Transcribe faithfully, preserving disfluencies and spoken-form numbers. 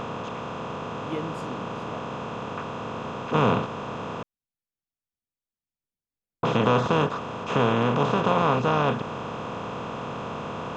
腌制一下。嗯。你的是曲不是通常在